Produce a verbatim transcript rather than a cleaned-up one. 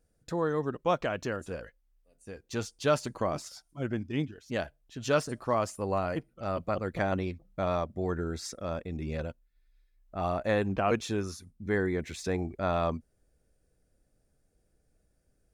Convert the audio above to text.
territory over to Buckeye territory. That's it. Just just across. Might have been dangerous. Yeah, just across the line, uh, Butler County uh, borders uh, Indiana, uh, and which is very interesting. Um,